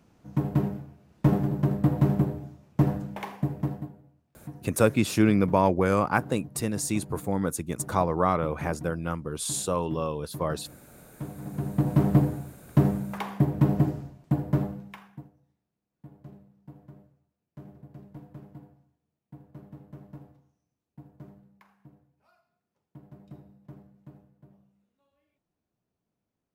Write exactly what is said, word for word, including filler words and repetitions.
Kentucky's shooting the ball well. I think Tennessee's performance against Colorado has their numbers so low as far as